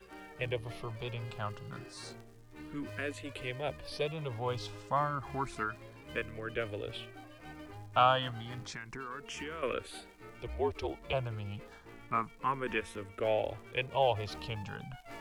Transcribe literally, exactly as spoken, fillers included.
and of a forbidding countenance, who, as he came up, said in a voice far hoarser and more devilish, "I am the enchanter Archialis, the mortal enemy of Amadis of Gaul and all his kindred.